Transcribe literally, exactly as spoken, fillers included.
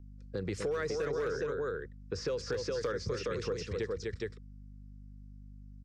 Then before, before I said a word, said a word the salesperson started pushing me towards the particular.